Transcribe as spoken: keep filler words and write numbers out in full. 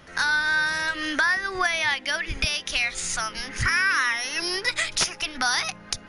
Um, by the way, I go to daycare sometimes. Chicken butt.